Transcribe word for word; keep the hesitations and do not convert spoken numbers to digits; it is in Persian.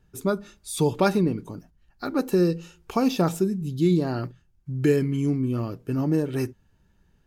قسمت صحبتی نمیکنه. البته پای شخصیت دیگه‌ای هم به میون میاد به نام رد.